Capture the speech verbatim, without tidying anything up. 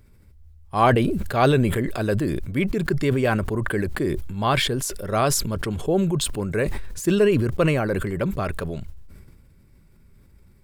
ஆடை, காலணிகள் அல்லது வீட்டிற்குத் தேவையான பொருட்களுக்கு மார்ஷல்ஸ், ராஸ் மற்றும் ஹோம்குட்ஸ் போன்ற சில்லறை விற்பனையாளர்களிடம் பார்க்கவும்.